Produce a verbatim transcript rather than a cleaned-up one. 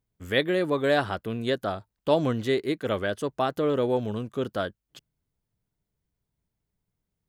वेगळेवगळ्या हातूंत येता, तो म्हणजे एक रव्याचो पातळ रवो म्हणून करतात